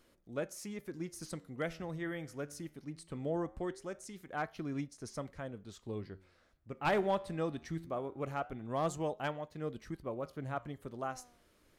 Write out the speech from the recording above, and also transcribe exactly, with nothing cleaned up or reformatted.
Let's see if it leads to some congressional hearings. Let's see if it leads to more reports. Let's see if it actually leads to some kind of disclosure. But I want to know the truth about what happened in Roswell. I want to know the truth about what's been happening for the last